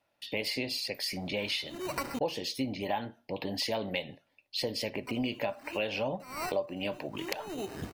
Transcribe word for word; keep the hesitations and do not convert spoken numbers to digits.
espècies s'extingeixen o s'extingiran potencialment sense que tingui cap ressò a l'opinió pública.